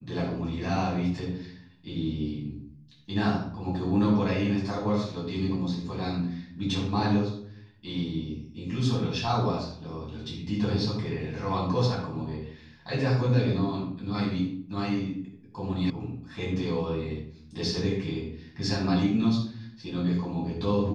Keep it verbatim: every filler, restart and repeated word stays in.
de la comunidad, ¿viste? Y, y nada, como que uno por ahí en Star Wars lo tiene como si fueran bichos malos, y incluso los yaguas, los, los chiquititos esos que roban cosas, como que ahí te das cuenta que no, no hay, vi- no hay comunidad, gente o de, de seres que, que sean malignos, sino que es como que todos